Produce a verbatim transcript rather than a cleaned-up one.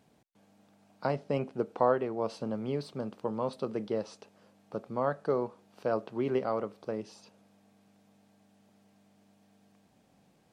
I think the party was an amusement for most of the guests, but Marco felt really out of place.